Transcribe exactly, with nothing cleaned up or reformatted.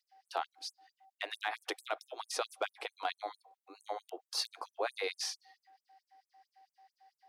times. And then I have to kind of pull myself back in my normal, normal cynical ways.